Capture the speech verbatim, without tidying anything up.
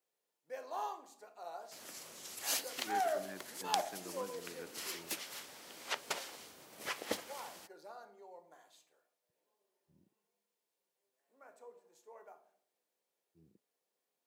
belongs to us as a miracle. Why? Because I'm your master. Remember I told you the story about